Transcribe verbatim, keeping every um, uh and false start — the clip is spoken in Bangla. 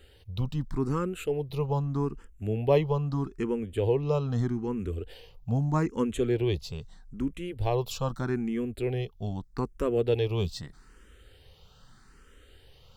দুটি প্রধান সমুদ্র বন্দর, মুম্বাই বন্দর এবং জওহরলাল নেহেরু বন্দর, মুম্বাই অঞ্চলে রয়েছে, দুটিই ভারত সরকারের নিয়ন্ত্রণে ও তত্ত্বাবধানে রয়েছে।